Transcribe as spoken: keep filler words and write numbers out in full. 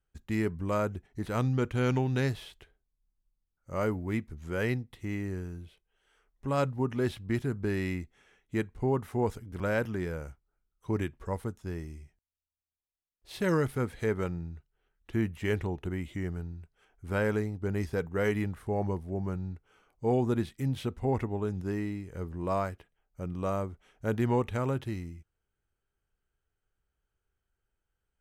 with dear blood its unmaternal nest. I weep vain tears, blood would less bitter be, yet poured forth gladlier, could it profit thee. Seraph of heaven, too gentle to be human, veiling beneath that radiant form of woman all that is insupportable in thee of light and love and immortality.